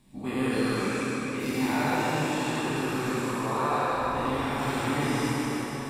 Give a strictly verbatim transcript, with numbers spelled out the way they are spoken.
Windows, if you have to use Windows three for a while, then you have to use